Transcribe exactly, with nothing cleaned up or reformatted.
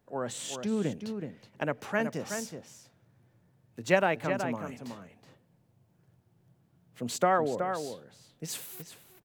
or a student, or a student an, apprentice. an apprentice. The Jedi come, the Jedi to, come mind. to mind. From Star Wars. From Star Wars. It's, it's